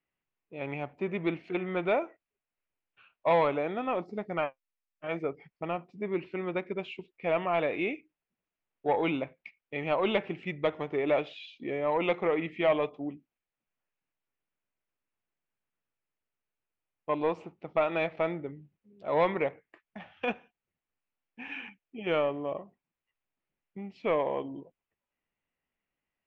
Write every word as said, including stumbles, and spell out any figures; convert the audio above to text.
يعني هبتدي بالفيلم ده. اه لان انا قلت لك انا عايز اضحك، فانا هبتدي بالفيلم ده كده اشوف الكلام على ايه واقول لك. يعني هقول لك الفيدباك ما تقلقش، يعني هقول لك رأيي فيه على طول. خلاص اتفقنا يا فندم، اوامرك. يلا، ان شاء الله.